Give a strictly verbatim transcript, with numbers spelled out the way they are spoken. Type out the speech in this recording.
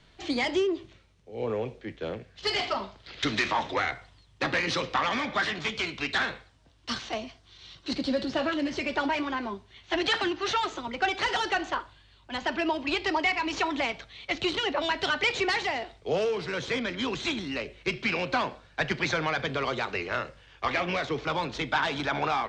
Fille indigne. Oh non, de putain. Je te défends. Tu me défends quoi? T'appelles les choses par leur nom, quoi? J'ai une fille qui est une putain. Parfait. Puisque tu veux tout savoir, le monsieur qui est en bas est mon amant. Ça veut dire que nous couchons ensemble et qu'on est très heureux comme ça. On a simplement oublié de te demander la permission de l'être. Excuse-nous, mais permets-moi de te rappeler que je suis majeur. Oh, je le sais, mais lui aussi, il l'est. Et depuis longtemps. As-tu pris seulement la peine de le regarder, hein? Regarde-moi, sauf la vente, c'est pareil, il a mon âge.